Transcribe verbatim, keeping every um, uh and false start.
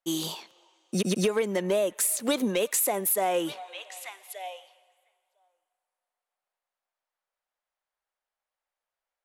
You're in the mix with Mix Sensei. Mix Sensei.